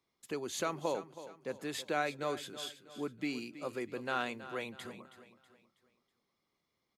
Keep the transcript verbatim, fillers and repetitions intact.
There was some hope that this diagnosis would be of a benign brain tumor.